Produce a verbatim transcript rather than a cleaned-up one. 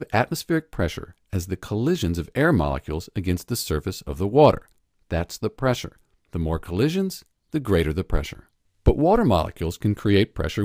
the atmospheric pressure as the collisions of air molecules against the surface of the water. That's the pressure. The more collisions, the greater the pressure. But water molecules can create pressure